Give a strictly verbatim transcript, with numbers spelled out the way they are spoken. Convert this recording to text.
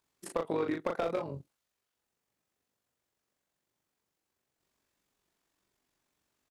para colorir para cada um.